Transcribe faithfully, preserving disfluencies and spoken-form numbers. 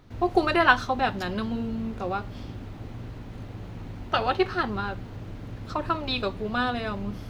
ว่ากูไม่ได้รักเขาแบบนั้นนะมึงแต่ว่าแต่ว่าที่ผ่านมาเขาทำดีกับกูมากเลยอ่ะมึง